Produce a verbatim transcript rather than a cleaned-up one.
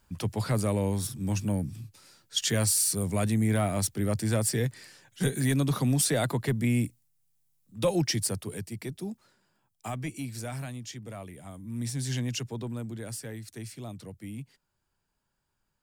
to pochádzalo možno z čias Vladimíra a z privatizácie, že jednoducho musia ako keby doučiť sa tú etiketu, aby ich v zahraničí brali. A myslím si, že niečo podobné bude asi aj v tej filantropii.